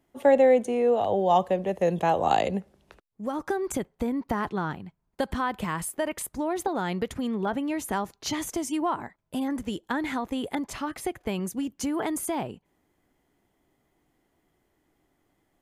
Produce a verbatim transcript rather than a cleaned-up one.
Without further ado, welcome to Thin Fat Line. Welcome to Thin Fat Line, the podcast that explores the line between loving yourself just as you are and the unhealthy and toxic things we do and say.